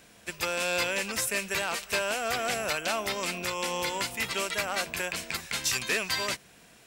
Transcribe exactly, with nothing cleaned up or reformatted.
Bă, nu se îndreaptă la om, nu fi vreodată. Cine-mi